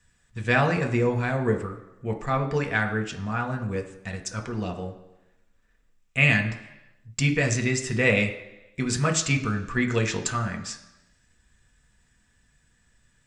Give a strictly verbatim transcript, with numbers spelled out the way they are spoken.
The valley of the Ohio River will probably average a mile in width at its upper level, and, deep as it is today, it was much deeper in pre-glacial times.